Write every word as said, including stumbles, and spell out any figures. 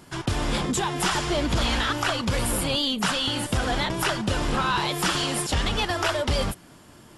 Drop top and playing our favorite C Ds, pulling up to the parties, trying to get a little bit